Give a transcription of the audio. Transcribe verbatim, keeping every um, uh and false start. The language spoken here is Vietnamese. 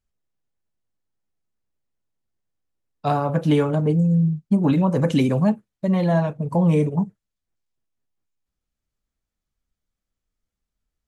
Ờ, vật liệu là bên như cũng liên quan tới vật lý đúng không? Cái này là cũng công nghệ đúng không?